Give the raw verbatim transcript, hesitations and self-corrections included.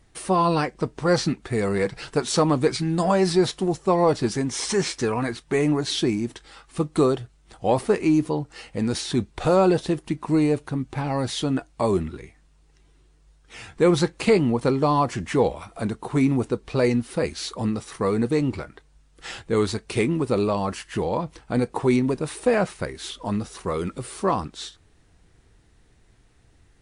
far like the present period, that some of its noisiest authorities insisted on its being received, for good or for evil, in the superlative degree of comparison only. There was a king with a large jaw, and a queen with a plain face, on the throne of England. There was a king with a large jaw, and a queen with a fair face, on the throne of France.